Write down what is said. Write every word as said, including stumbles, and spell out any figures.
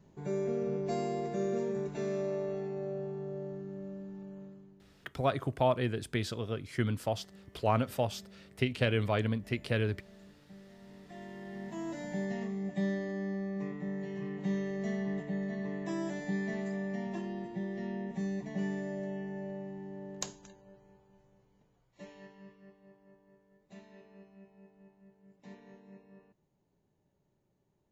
Political party that's basically like human first, planet first, take care of the environment, take care of the people.